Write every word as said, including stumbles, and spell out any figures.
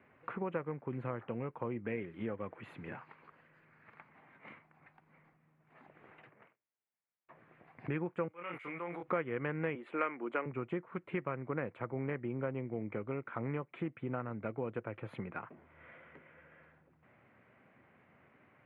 크고 작은 군사활동을 거의 매일 이어가고 있습니다. 미국 정부는 중동 국가 예멘 내 이슬람 무장 조직 후티 반군의 자국 내 민간인 공격을 강력히 비난한다고 어제 밝혔습니다.